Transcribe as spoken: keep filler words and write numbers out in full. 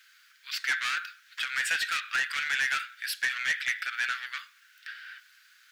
उसके बाद जो मैसेज का आइकॉन मिलेगा इस पे हमें क्लिक कर देना होगा।